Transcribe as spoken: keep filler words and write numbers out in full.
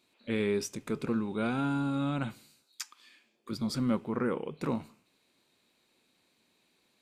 Este, ¿qué otro lugar? Pues no se me ocurre otro.